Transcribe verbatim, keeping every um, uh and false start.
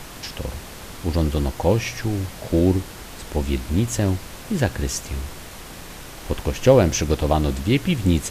Czy to urządzono kościół, chór, spowiednicę i zakrystię. Pod kościołem przygotowano dwie piwnice